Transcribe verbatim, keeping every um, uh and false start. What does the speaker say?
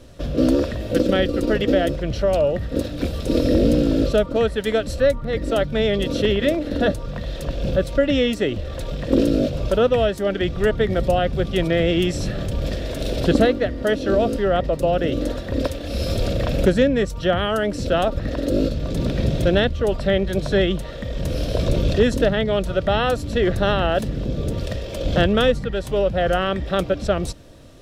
which made for pretty bad control. So of course, if you've got steg pegs like me and you're cheating, it's pretty easy. But otherwise you want to be gripping the bike with your knees to take that pressure off your upper body. Because in this jarring stuff, the natural tendency is to hang on to the bars too hard, and most of us will have had arm pump at some stage.